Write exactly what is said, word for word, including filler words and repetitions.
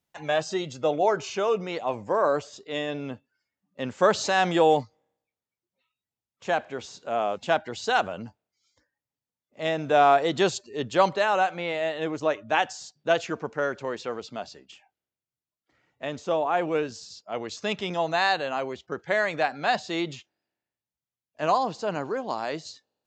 message, the Lord showed me a verse in, in First Samuel chapter, uh, chapter seven, and uh, it just it jumped out at me, and it was like, that's that's your preparatory service message. And so I was I was thinking on that, and I was preparing that message, and all of a sudden I realized